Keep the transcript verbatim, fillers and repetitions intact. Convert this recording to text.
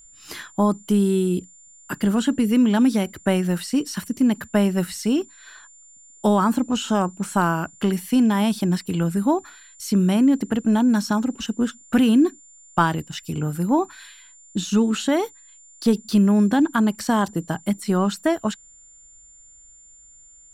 ότι ακριβώς επειδή μιλάμε για εκπαίδευση, σε αυτή την εκπαίδευση ο άνθρωπος που θα κληθεί να έχει ένα σκυλόδυγο σημαίνει ότι πρέπει να είναι ένας άνθρωπος ο οποίος πριν πάρει το σκυλόδυγο ζούσε και κινούνταν ανεξάρτητα, έτσι ώστε